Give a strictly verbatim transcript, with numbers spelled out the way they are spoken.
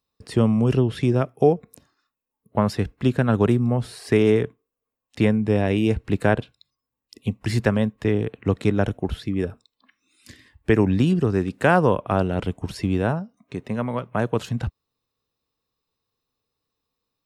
muy reducida, o cuando se explican algoritmos se tiende ahí a explicar implícitamente lo que es la recursividad. Pero un libro dedicado a la recursividad que tenga más de cuatrocientas